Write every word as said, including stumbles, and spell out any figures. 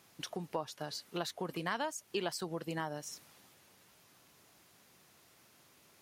compostes, les coordinades i les subordinades.